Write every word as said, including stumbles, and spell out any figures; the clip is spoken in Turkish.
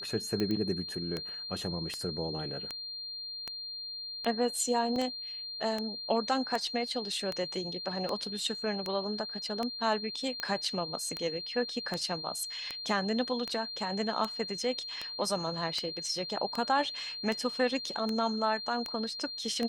bakış açısı sebebiyle de bir türlü aşamamıştır bu olayları. Evet yani em, oradan kaçmaya çalışıyor dediğin gibi hani otobüs şoförünü bulalım da kaçalım. Halbuki kaçmaması gerekiyor ki kaçamaz. Kendini bulacak, kendini affedecek. O zaman her şey bitecek. Ya o kadar metaforik anlamlardan konuştuk ki şimdi